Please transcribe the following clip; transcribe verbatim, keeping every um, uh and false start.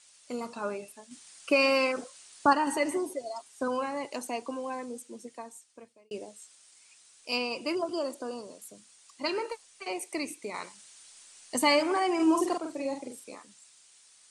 en la cabeza. Que, para ser sincera, son una de, o sea, es como una de mis músicas preferidas. Eh, desde ayer estoy en eso. Realmente es cristiana. O sea, es una de mis músicas preferidas cristianas.